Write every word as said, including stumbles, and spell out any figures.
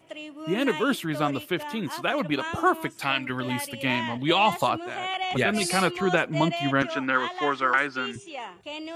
The anniversary is on the fifteenth, so that would be the perfect time to release the game, and we all thought that. But yes. then they kind of threw that monkey wrench in there with Forza Horizon.